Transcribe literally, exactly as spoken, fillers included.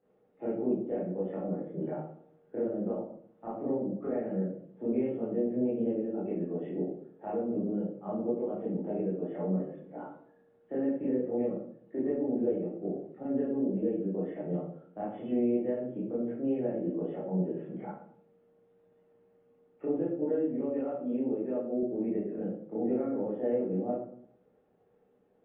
결코 잊지 않을 것이라고 말했습니다. 그러면서 앞으로 우크라이나는 두 개의 전쟁 승리 기념일을 갖게 될 것이고 다른 누구는 아무것도 갖지 못하게 될 것이라고 말했습니다. 젤렌스키 대통령은 그때도 우리가 이겼고 현재도 우리가 이길 것이라며 나치주의에 대한 기쁜 승리의 날이 될 것이라고 언급했습니다. 조셉 보렐 유럽연합 이유 외교안보 고위 대표는 동결한 러시아의 외환